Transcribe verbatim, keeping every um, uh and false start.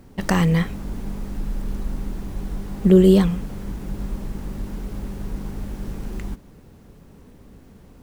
อาการนะรู้หรือยัง